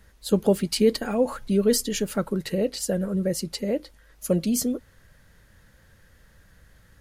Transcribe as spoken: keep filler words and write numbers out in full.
So profitierte auch die juristische Fakultät seiner Universität von diesem